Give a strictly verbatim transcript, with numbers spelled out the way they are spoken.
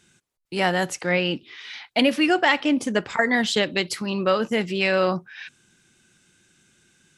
Yeah, that's great. And if we go back into the partnership between both of you,